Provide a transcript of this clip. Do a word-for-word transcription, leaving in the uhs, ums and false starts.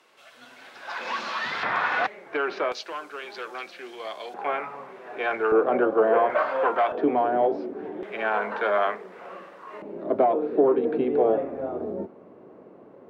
There's uh, storm drains that run through uh, Oakland, and they're underground for about two miles, and uh, about forty people